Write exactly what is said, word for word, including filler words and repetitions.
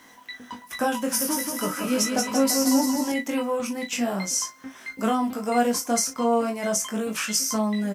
В каждых сутках есть такой смутный тревожный час, громко говорю с тоской, не раскрывши сонный